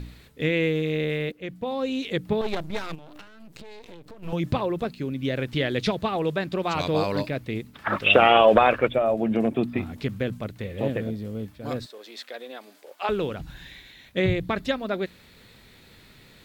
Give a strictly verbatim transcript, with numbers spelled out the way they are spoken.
E, e, poi, e poi abbiamo anche con noi Paolo Pacchioni di R T L. Ciao Paolo, ben trovato. Ciao Paolo. Anche a te. Ciao Marco, ciao, buongiorno a tutti. Ah, che bel parterre, eh? Adesso ci scateniamo un po'. Allora, eh, partiamo da questo.